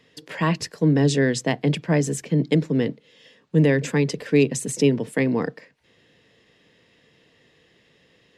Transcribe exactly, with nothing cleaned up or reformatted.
practical measures that enterprises can implement when they're trying to create a sustainable framework.